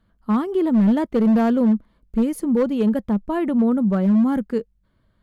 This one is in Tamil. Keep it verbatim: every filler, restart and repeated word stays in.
ஆங்கிலம் நல்லா தெரிந்தாலும் பேசும்போது எங்க தப்பாயிடுமோன்னு பயமா இருக்கு.